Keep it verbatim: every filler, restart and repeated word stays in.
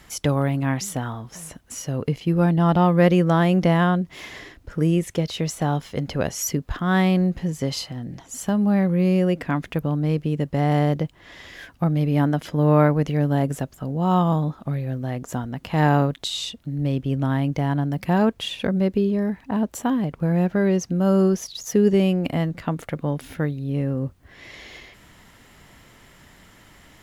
storing ourselves. So if you are not already lying down, please get yourself into a supine position, somewhere really comfortable, maybe the bed, or maybe on the floor with your legs up the wall, or your legs on the couch, maybe lying down on the couch, or maybe you're outside, wherever is most soothing and comfortable for you.